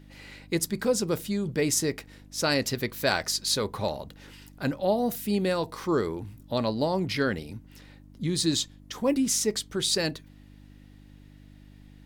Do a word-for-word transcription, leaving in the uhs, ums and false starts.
It's because of a few basic scientific facts, so-called. An all-female crew on a long journey uses twenty-six percent